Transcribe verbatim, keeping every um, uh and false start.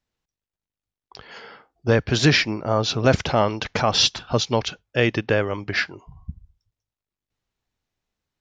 Their position as a left-hand caste has not aided their ambition.